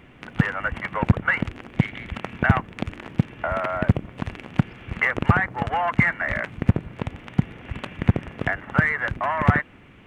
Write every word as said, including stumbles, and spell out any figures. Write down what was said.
then unless you vote with me. Now, uh, if Mike will walk in there and say that, all right,